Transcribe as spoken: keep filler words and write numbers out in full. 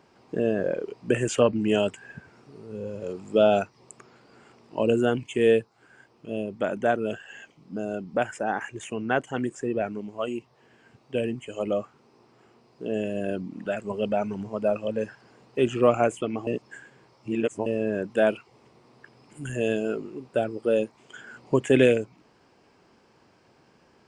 به حساب میاد و عارضم که در بحث اهل سنت هم یک سری برنامه هایی داریم که حالا در واقع برنامه ها در حال اجرا هست و ما در در واقع هتل